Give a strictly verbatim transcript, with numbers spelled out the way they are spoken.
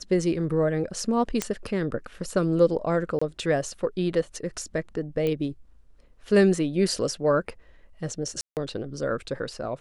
busy embroidering a small piece of cambric for some little article of dress for Edith's expected baby. Flimsy, useless work, as Missus Thornton observed to herself.